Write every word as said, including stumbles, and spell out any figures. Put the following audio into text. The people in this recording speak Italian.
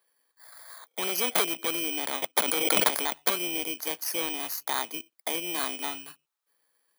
Un esempio di polimero prodotto per la polimerizzazione a stadi è il nylon.